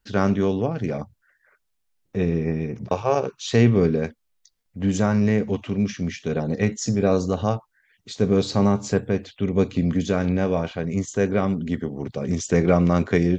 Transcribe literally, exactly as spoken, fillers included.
Trendyol var ya, e, daha şey böyle düzenli oturmuş müşteri. Hani Etsy biraz daha işte böyle sanat sepet, dur bakayım güzel ne var. Hani Instagram gibi burada. Instagram'dan kayır,